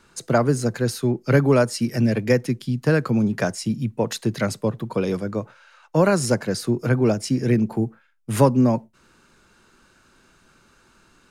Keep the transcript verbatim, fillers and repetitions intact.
sprawy z zakresu regulacji energetyki, telekomunikacji i poczty, transportu kolejowego oraz z zakresu regulacji rynku wodno